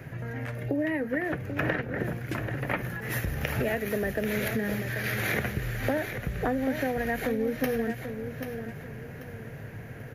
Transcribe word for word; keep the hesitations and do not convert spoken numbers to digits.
What I rip? What I rip? Yeah, I had to get my thumbnails now. But I'm gonna show what I got for Russo.